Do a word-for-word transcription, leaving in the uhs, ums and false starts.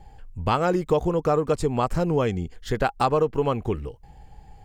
বাঙালি কখনো কারোর কাছে মাথা নুয়ায়নি সেটা আবারো প্রমাণ করলো